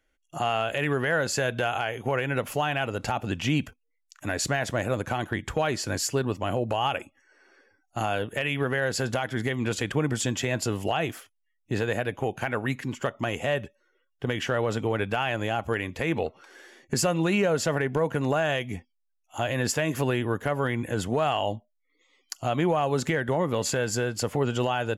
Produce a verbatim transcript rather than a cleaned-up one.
Uh, Eddie Rivera said, uh, I, quote, I ended up flying out of the top of the Jeep and I smashed my head on the concrete twice and I slid with my whole body. Uh, Eddie Rivera says doctors gave him just a twenty percent chance of life. He said they had to, quote, kind of reconstruct my head to make sure I wasn't going to die on the operating table. His son Leo suffered a broken leg uh, and is thankfully recovering as well. Uh, meanwhile, Wiz Garrett Dormerville says it's the fourth of July that